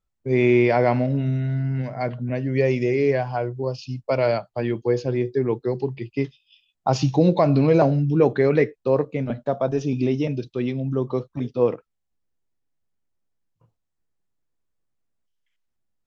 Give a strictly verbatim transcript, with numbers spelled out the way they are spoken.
eh, hagamos un- alguna lluvia de ideas, algo así para, para yo poder salir de este bloqueo, porque es que así como cuando uno le da un bloqueo lector que no es capaz de seguir leyendo, estoy en un bloqueo escritor.